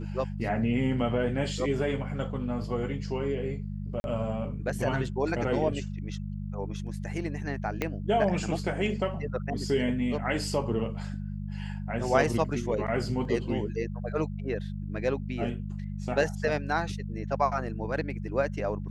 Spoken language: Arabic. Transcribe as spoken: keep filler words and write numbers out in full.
بالظبط. يعني ايه ما بقيناش ايه بالظبط. زي ما احنا كنا صغيرين شويه ايه بقى بس انا مش الواحد بقول لك ان هو مش ريش. مش هو مش مستحيل ان احنا نتعلمه، لا هو لا احنا مش ممكن مستحيل طبعا، نقدر نعمل بس كده يعني بالظبط. عايز صبر بقى. عايز هو عايز صبر صبر كتير شويه، وعايز مده لانه طويله. لانه مجاله كبير، مجاله كبير. ايوه صح بس ده ما صح. يمنعش ان طبعا المبرمج دلوقتي او